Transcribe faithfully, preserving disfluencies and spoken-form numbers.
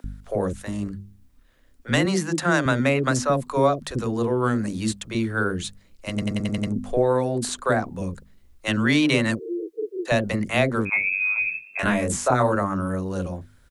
Poor thing. Many's the time I made myself go up to the little room that used to be hers, and in poor old scrapbook, and read in it had been aggravated, and I had soured on her a little.